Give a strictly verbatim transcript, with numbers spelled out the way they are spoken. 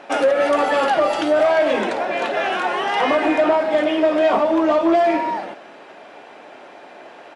Amat di tempat yang ini namanya haul-hauling.